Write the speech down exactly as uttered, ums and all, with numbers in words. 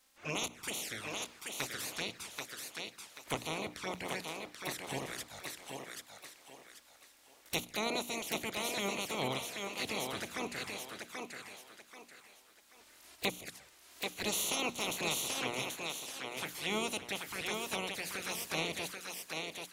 not pursue as a state, but only part of it is good. If anything should be pursued at all, it is to the contrary. If it is sometimes necessary to view the different authorities of the state